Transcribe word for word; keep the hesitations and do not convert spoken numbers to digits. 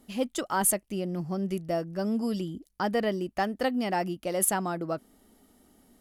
ಹೆಚ್ಚು ಆಸಕ್ತಿಯನ್ನು ಹೊಂದಿದ್ದ ಗಂಗೂಲಿ ಅದರಲ್ಲಿ ತಂತ್ರಜ್ಞರಾಗಿ ಕೆಲಸ ಮಾಡುವ